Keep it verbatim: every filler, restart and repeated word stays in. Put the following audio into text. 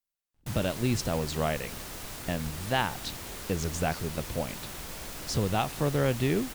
but at least I was writing. And that is exactly the point. So without further ado,